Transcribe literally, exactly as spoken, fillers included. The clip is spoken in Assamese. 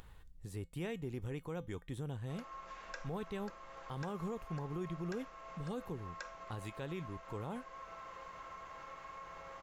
যেতিয়াই ডেলিভাৰী কৰা ব্যক্তিজন আহে, মই তেওঁক আমাৰ ঘৰত সোমাবলৈ দিবলৈ ভয় কৰোঁ। আজিকালি লুট কৰাৰ